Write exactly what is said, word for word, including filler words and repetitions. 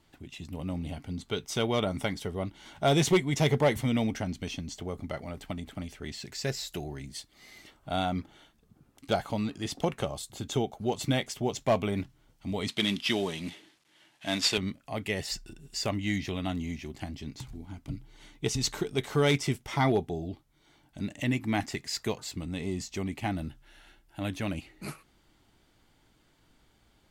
which is what normally happens. But uh, well done. Thanks to everyone. Uh, this week we take a break from the normal transmissions to welcome back one of twenty twenty-three's success stories. Um, back on this podcast to talk what's next, what's bubbling, and what he's been enjoying. And some, I guess, some usual and unusual tangents will happen. Yes, it's cr- the creative Powerball, an enigmatic Scotsman that is Johnny Cannon. Hello, Johnny.